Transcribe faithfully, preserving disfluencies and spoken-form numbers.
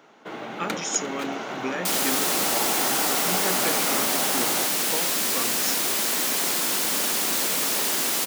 Adicione Black Beauty Pop, interpretado por Pop Funk.